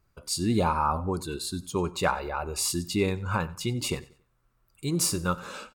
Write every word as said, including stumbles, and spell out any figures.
植牙或者是做假牙的时间和金钱。因此呢，